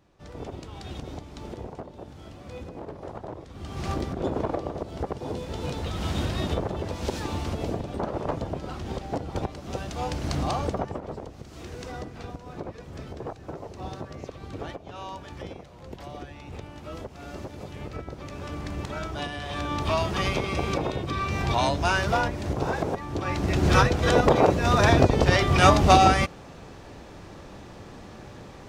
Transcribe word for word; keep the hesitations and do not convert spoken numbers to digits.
All my life I've been waiting, time, there'll be no hesitate, no fight.